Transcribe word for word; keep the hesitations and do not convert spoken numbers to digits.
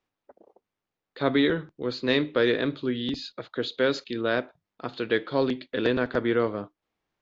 Kabir was named by the employees of Kaspersky Lab after their colleague Elena Kabirova.